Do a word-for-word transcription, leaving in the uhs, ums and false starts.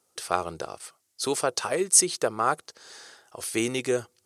fahren darf. So verteilt sich der Markt auf wenige